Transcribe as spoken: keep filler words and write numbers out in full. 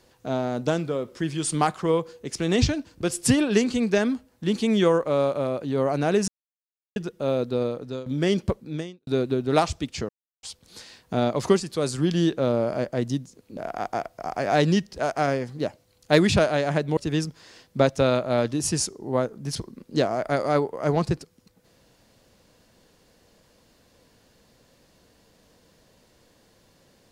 uh, than the previous macro explanation, but still linking them, linking your uh, uh, your analysis with uh, the the main main the the, the large picture. Uh, of course, it was really uh, I, I did I, I, I need I, I yeah I wish I, I had more activism, but uh, uh, this is what this yeah I I, I wanted.